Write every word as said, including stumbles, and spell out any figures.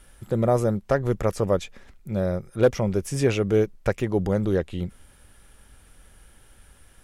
Tym razem tak wypracować lepszą decyzję, żeby takiego błędu, jaki